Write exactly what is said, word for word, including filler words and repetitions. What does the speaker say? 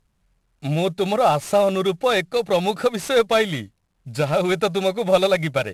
ମୁଁ ତୁମର ଆଶା ଅନୁରୂପ ଏକ ପ୍ରମୁଖ ବିଷୟ ପାଇଲି, ଯାହା ହୁଏତ ତୁମକୁ ଭଲ ଲାଗିପାରେ।